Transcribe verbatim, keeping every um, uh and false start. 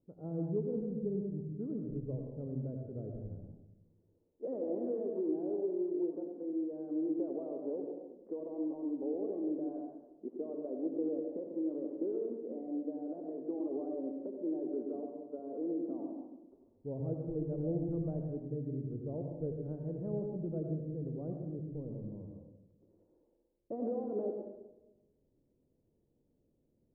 Uh, you're going to be getting some sewage results coming back today, perhaps? Yeah, Andrew, as we know, we, we've got the um, New South Wales Health got on, on board and uh, decided they would do our testing of our sewage, and uh, that has gone away, and expecting those results uh, any time. Well, hopefully they'll all come back with negative results, but uh, and how often do they get sent away from this point online? Andrew, I